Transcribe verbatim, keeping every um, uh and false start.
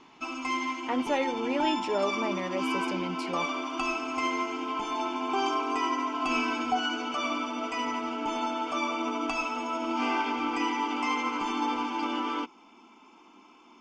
And so I really drove my nervous system into a